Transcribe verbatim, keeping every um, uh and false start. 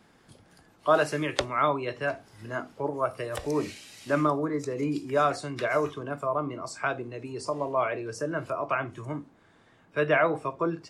قال سمعت معاوية بن قرة يقول لما ولد لي إياس دعوت نفرا من أصحاب النبي صلى الله عليه وسلم فأطعمتهم، فدعوا فقلت